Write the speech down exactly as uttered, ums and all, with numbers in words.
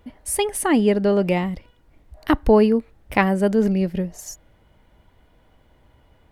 sem sair do lugar. Apoio Casa dos Livros.